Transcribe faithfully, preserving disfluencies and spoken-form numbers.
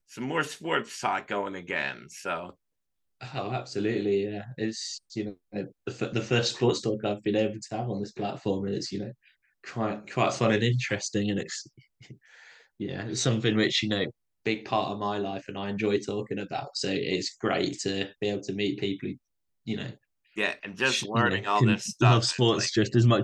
some more sports talk going again. So. Oh, absolutely, yeah. It's, you know, the, the first sports talk I've been able to have on this platform, and it's, you know, quite quite fun and interesting, and it's yeah, it's something which, you know, big part of my life, and I enjoy talking about. So it's great to be able to meet people who, you know, yeah, and just learning you know, all this stuff. Love sports like, just as much